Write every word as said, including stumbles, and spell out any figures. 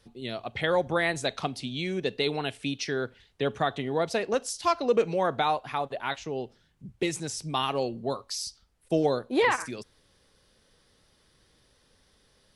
you know, apparel brands that come to you that they want to feature their product on your website. Let's talk a little bit more about how the actual business model works for yeah. the Steals.